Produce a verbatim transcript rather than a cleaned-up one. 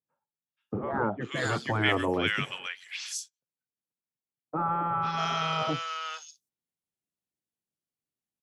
Yeah. Who's your favorite Who's player, your favorite on, the player on the Lakers? Uh, uh,